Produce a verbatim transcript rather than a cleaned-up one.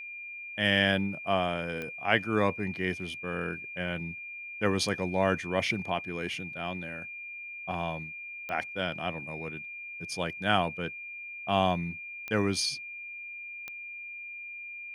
and uh, I grew up in Gaithersburg, and there was like a large Russian population down there um, back then. I don't know what it, it's like now, but um, there was